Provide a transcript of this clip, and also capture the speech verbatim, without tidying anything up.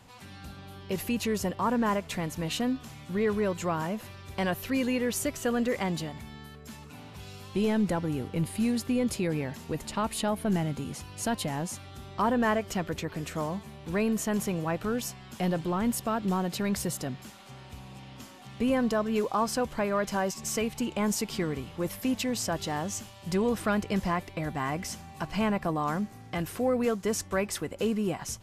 It features an automatic transmission, rear-wheel drive, and a three liter six-cylinder engine. B M W infused the interior with top-shelf amenities such as automatic temperature control, rain-sensing wipers, and a blind spot monitoring system. B M W also prioritized safety and security with features such as dual front impact airbags, a panic alarm, and four-wheel disc brakes with A B S.